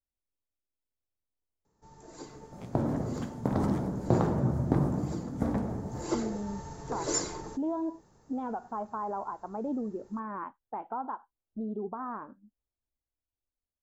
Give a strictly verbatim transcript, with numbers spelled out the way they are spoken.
อืมค่ะเรื่องแนวแบบไซไฟเราอาจจะไม่ได้ดูเยอะมากแต่ก็แบบมีดูบ้าง